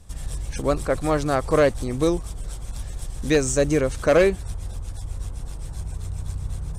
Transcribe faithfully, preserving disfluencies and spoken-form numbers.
чтобы он как можно аккуратнее был, без задиров коры.